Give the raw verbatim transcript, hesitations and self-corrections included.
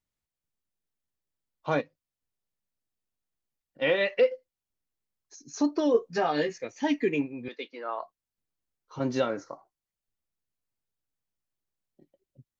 はい。えーえ、外、じゃああれですか、サイクリング的な感じなんですか？